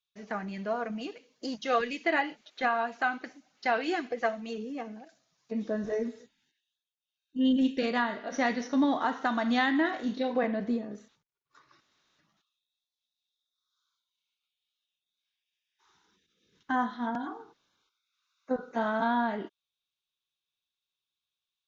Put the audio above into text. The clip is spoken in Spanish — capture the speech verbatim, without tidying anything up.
se estaban yendo a dormir y yo literal ya estaba empe- ya había empezado mi día, ¿no? Entonces, literal, o sea, ellos como hasta mañana y yo buenos días. Ajá, total.